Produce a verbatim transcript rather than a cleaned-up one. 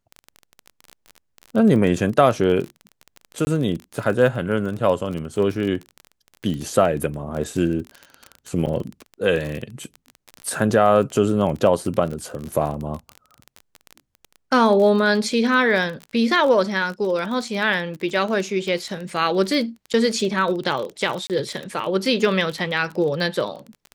那你们以前大学，就是你还在很认真跳的时候，你们是会去比赛的吗？还是什么？诶、就参加就是那种教师办的惩罚吗？哦，我们其他人比赛我有参加过，然后其他人比较会去一些惩罚，我自己就是其他舞蹈教室的惩罚，我自己就没有参加过那种